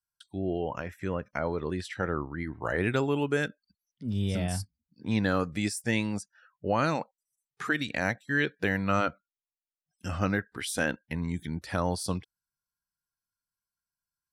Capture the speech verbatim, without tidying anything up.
school, I feel like I would at least try to rewrite it a little bit. Yeah. Since, you know, these things, while pretty accurate, they're not one hundred percent, and you can tell some